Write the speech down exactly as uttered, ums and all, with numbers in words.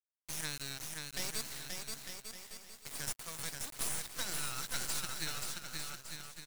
because COVID is